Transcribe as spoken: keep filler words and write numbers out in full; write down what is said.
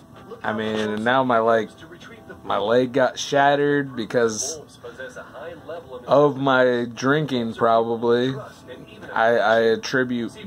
I mean, now my like my leg got shattered because of my drinking, probably. I, I attribute